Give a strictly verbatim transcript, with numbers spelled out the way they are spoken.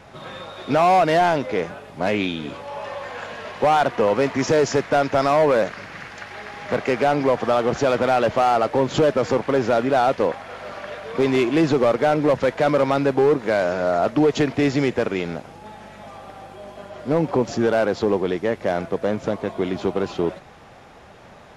No, neanche. Mai. Quarto, ventisei settantanove, perché Gangloff dalla corsia laterale fa la consueta sorpresa di lato, quindi Lisogor, Gangloff e Cameron Mandeburg a due centesimi Terrin. Non considerare solo quelli che è accanto, pensa anche a quelli sopra e sotto.